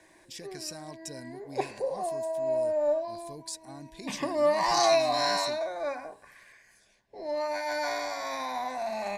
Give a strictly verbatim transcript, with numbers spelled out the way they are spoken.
Check us out and what we have to offer for uh, folks on Patreon.